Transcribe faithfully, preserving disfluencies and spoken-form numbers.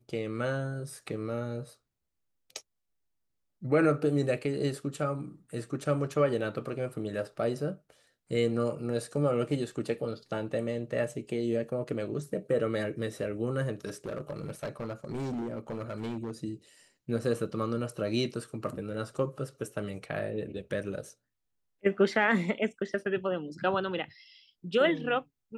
¿Qué más? ¿Qué más? Bueno, pues mira que he escuchado, he escuchado mucho vallenato porque mi familia es paisa. Eh, no, no es como algo que yo escuche constantemente, así que yo ya como que me guste, pero me, me sé algunas. Entonces, claro, cuando me está con la familia o con los amigos y no sé, está tomando unos traguitos, compartiendo unas copas, pues también cae de, de perlas. Escucha, escucha este tipo de música. Bueno, mira, yo el Mm. rock